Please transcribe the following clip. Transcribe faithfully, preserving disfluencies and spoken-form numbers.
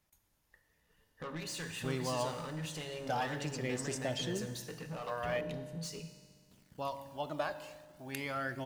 Her research focuses on understanding dive into today's discussion. That develop All right. during infancy. Well, welcome back. We are going